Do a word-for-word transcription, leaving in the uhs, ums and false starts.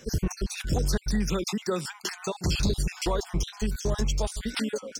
Prozent dieser Liga sind genau Schnitt, Brighton, die Freund, was wie ihr.